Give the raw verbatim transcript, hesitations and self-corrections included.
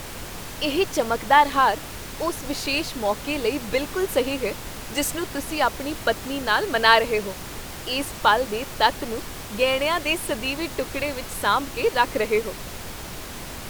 ਇਹ ਚਮਕਦਾਰ ਹਾਰ ਉਸ ਵਿਸ਼ੇਸ਼ ਮੌਕੇ ਲਈ ਬਿਲਕੁਲ ਸਹੀ ਹੈ ਜਿਸ ਨੂੰ ਤੁਸੀਂ ਆਪਣੀ ਪਤਨੀ ਨਾਲ ਮਨਾ ਰਹੇ ਹੋ। ਇਸ ਪਲ ਦੇ ਤੱਤ ਨੂੰ ਗਹਿਣਿਆਂ ਦੇ ਸਦੀਵੀ ਟੁਕੜੇ ਵਿੱਚ ਸਾਂਭ ਕੇ ਰੱਖ ਰਹੇ ਹੋ।